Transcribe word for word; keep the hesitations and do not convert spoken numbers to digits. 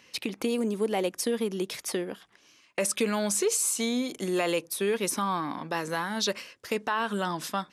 difficultés au niveau de la lecture et de l'écriture. Est-ce que l'on sait si la lecture, et ça en bas âge, prépare l'enfant